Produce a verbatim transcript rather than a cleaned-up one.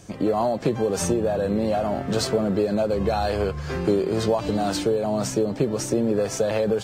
You know, I want people to see that in me. I don't just want to be another guy who, who who's walking down the street. I want to see when people see me, they say, hey, there's